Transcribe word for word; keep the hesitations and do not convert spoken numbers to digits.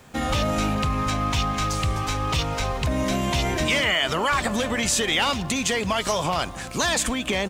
Yeah, the Rock of Liberty City. I'm D J Michael Hunt. Last weekend,